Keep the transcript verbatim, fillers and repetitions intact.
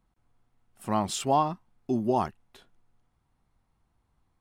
Francois Huart.